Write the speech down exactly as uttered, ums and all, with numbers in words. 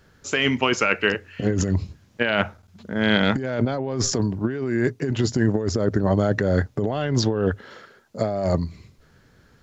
Same voice actor. Amazing. Yeah. Yeah. Yeah, and that was some really interesting voice acting on that guy. The lines were um,